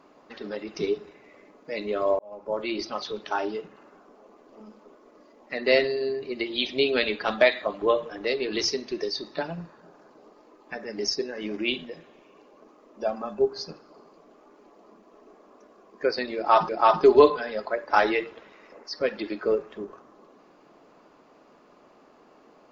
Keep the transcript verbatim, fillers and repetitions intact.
to meditate when your body is not so tired. And then in the evening when you come back from work, and then you listen to the sutta, and then listen, you read the Dhamma books. Because when you after after work, you're quite tired. It's quite difficult to